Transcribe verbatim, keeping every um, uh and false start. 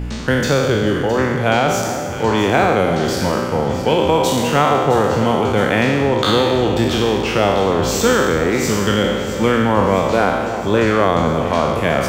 Print out of your boarding pass, or do you have it on your smartphone? Well, the folks from Travelport have come out with their annual Global Digital Traveler Survey, so we're going to learn more about that later on in the podcast.